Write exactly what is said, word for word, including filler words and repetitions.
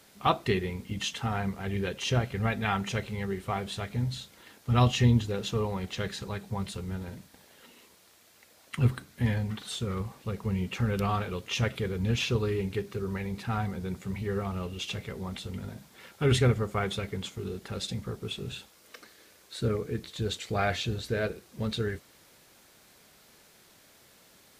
updating each time I do that check, and right now I'm checking every five seconds, but I'll change that so it only checks it like once a minute. And so like when you turn it on, it'll check it initially and get the remaining time, and then from here on it'll just check it once a minute. I just got it for five seconds for the testing purposes. So it just flashes that once every